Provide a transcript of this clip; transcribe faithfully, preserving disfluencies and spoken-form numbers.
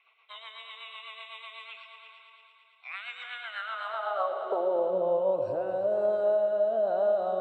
على